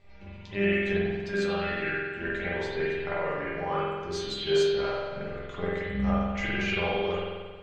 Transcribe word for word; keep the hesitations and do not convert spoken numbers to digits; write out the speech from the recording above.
You can design your, your candlestick however you want. This is just uh, a quick uh, traditional look.